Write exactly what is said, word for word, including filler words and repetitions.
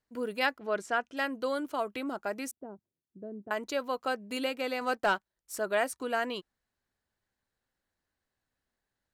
भुरग्यांक वर्सांतल्यान दोन फावटीं म्हाका दिसता, दंताचें वखद दिलें गेलें वता सगळ्या स्कुलांनी.